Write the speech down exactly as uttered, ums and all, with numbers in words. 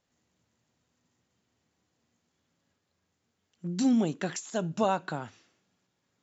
думай как собака